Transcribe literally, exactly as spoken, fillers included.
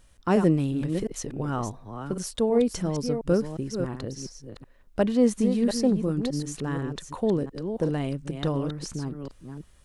Either name fits it well, for the story tells of both these matters, but it is the use and wont in this land to call it the Lay of the Dolorous Knight.